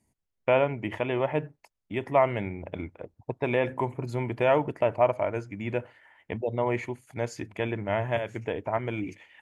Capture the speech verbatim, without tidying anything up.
فعلا بيخلي الواحد يطلع من ال- الحته اللي هي الكومفورت زون بتاعه، بيطلع يتعرف على ناس جديده، يبدا ان هو يشوف ناس يتكلم معاها، بيبدا يتعامل